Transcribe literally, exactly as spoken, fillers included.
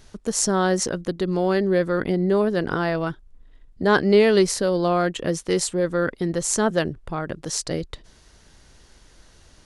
the size of the Des Moines River in northern Iowa, not nearly so large as this river in the southern part of the state.